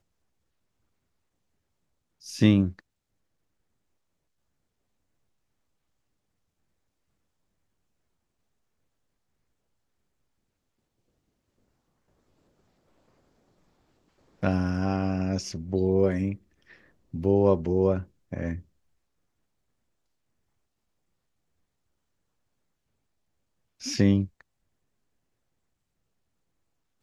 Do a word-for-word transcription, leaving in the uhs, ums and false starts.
Sim. Ah, isso, boa, hein? Boa, boa. É. Sim.